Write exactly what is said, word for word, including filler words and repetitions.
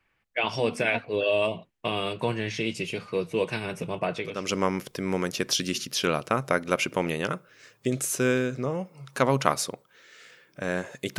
然后再和呃工程师一起去合作，看看怎么把这个。Dodam, że mam w tym momencie trzydzieści trzy lata, tak, dla przypomnienia, więc no, kawał czasu. I